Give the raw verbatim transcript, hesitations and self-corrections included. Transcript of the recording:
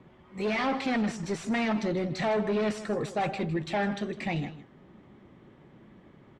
The alchemists dismounted and told the escorts they could return to the camp.